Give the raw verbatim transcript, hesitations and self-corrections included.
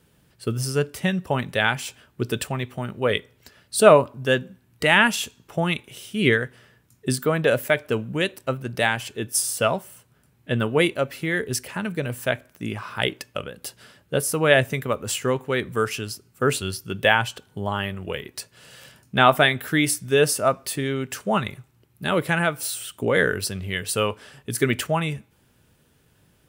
So this is a ten point dash with the twenty point weight. So the dash point here is going to affect the width of the dash itself, and the weight up here is kind of going to affect the height of it. That's the way I think about the stroke weight versus, versus the dashed line weight. Now if I increase this up to twenty, now we kind of have squares in here. So it's going to be twenty